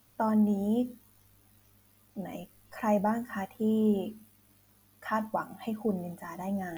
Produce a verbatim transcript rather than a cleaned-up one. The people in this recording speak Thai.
ตอนนี้ไหนใครบ้างคะที่คาดหวังให้คุณนินจาได้งาน